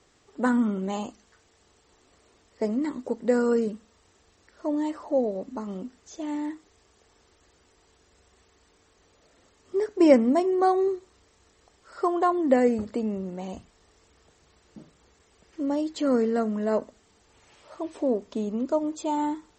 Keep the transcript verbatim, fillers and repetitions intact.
bằng mẹ. Gánh nặng cuộc đời, không ai khổ bằng cha. Nước biển mênh mông, không đong đầy tình mẹ. Mây trời lồng lộng, không phủ kín công cha.